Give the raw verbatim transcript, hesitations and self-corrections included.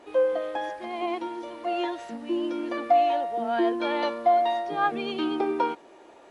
Spins the wheel, swings the wheel while their foot's stirring.